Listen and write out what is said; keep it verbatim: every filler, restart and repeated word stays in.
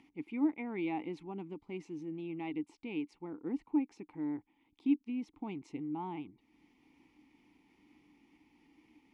If your area is one of the places in the United States where earthquakes occur, keep these points in mind.